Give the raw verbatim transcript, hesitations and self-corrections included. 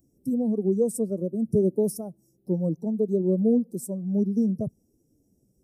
Estuvimos orgullosos de repente de cosas como el cóndor y el huemul, que son muy lindas.